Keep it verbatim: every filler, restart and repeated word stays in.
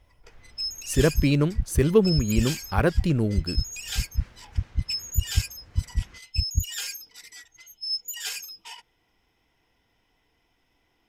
சிறப்பீனும் செல்வமும் ஈனும் அறத்தினூங்கு.